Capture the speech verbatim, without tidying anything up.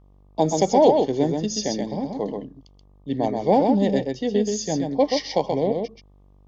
Anstataŭ prezenti siajn ratojn, li malvarme ektiris sian poŝhorloĝon